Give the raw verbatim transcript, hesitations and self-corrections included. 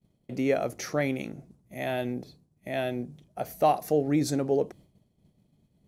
idea of training and and a thoughtful, reasonable approach.